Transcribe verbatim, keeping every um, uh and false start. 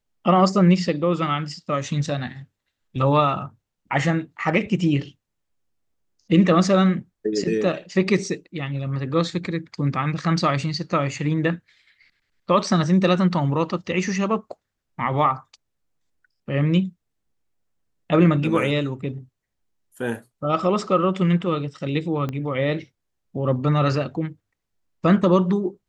انا اصلا نفسي اتجوز وانا عندي ستة وعشرين سنه يعني، اللي هو عشان حاجات كتير. انت مثلا ايه ايه. ستة فكره س- يعني لما تتجوز فكره وانت عندك خمسة وعشرين ستة وعشرين ده، تقعد سنتين ثلاثه انت ومراتك تعيشوا شبابكم مع بعض، فاهمني؟ قبل ما تجيبوا تمام. عيال وكده. فاهم. فخلاص قررتوا ان انتوا هتخلفوا وهتجيبوا عيال وربنا رزقكم. فانت برضو